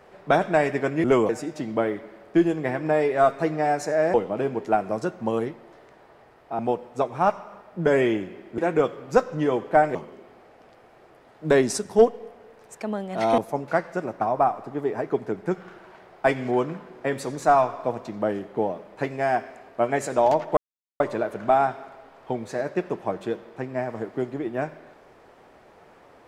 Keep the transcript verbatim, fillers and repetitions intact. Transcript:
Bài hát này thì gần như lửa nghệ sĩ trình bày. Tuy nhiên ngày hôm nay uh, Thanh Nga sẽ thổi vào đây một làn gió rất mới. À, một giọng hát đầy đã được rất nhiều ca nghệ đầy sức hút. Cảm ơn anh. À, phong cách rất là táo bạo. Thưa quý vị hãy cùng thưởng thức Anh Muốn Em Sống Sao, câu hỏi trình bày của Thanh Nga. Và ngay sau đó quay, quay trở lại phần ba, Hùng sẽ tiếp tục hỏi chuyện Thanh Nga và Huệ Quyên quý vị nhé.